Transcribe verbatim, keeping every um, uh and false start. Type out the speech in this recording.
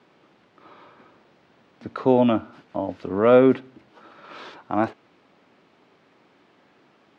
the corner of the road, and I